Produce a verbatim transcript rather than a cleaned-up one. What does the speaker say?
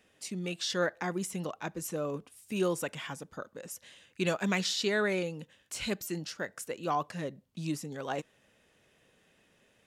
to make sure every single episode feels like it has a purpose. You know, am I sharing tips and tricks that y'all could use in your life?